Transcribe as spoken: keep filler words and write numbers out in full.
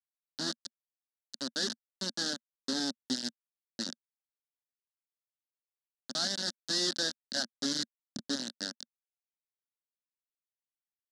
Meine Seele erhebt sich.